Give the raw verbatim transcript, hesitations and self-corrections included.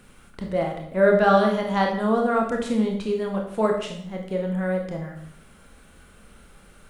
to bed. Arabella had had no other opportunity than what fortune had given her at dinner.